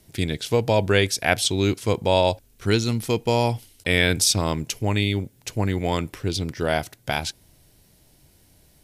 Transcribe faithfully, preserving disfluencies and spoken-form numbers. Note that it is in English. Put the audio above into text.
Phoenix Football Breaks, Absolute Football, Prism Football, and some twenty twenty-one Prism Draft basketball.